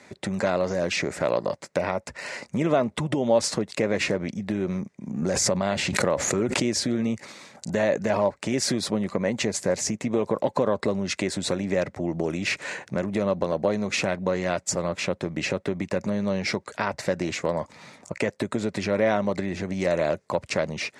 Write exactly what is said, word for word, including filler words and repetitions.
előttünk áll az első feladat. Tehát nyilván tudom azt, hogy kevesebb időm lesz a másikra fölkészülni, de, de ha készülsz mondjuk a Manchester Cityből, akkor akaratlanul is készülsz a Liverpoolból is, mert ugyanabban a bajnokságban játszanak, stb. stb. Tehát nagyon-nagyon sok átfedés van a, a kettő között, és a Real Madrid és a Villarreal kapcsán is